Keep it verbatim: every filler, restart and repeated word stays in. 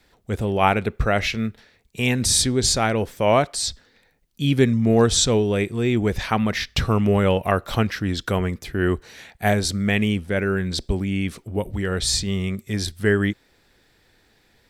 with a lot of depression and suicidal thoughts, even more so lately with how much turmoil our country is going through, as many veterans believe what we are seeing is very